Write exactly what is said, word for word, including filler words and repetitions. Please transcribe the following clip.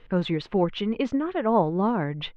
Hosier's fortune is not at all large.